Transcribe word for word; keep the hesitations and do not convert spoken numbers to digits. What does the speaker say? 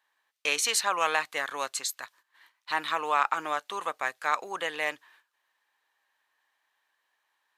Ei siis halua lähteä Ruotsista. Hän haluaa anoa turvapaikkaa uudelleen,